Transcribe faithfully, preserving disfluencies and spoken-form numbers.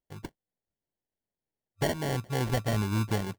Batman turns up on the weekend.